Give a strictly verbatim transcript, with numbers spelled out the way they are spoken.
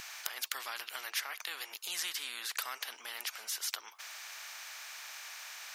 Science provided an attractive and easy-to-use content management system.